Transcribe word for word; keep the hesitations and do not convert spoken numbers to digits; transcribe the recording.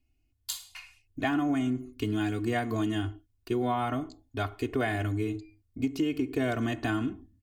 Dano weng kinywalogi agonya ki woro dok kitwerogi gitye ki kero me tam